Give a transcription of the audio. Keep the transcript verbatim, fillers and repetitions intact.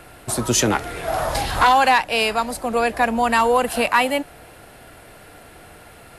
constitucional. Ahora eh, vamos con Robert Carmona. Borge, hay de...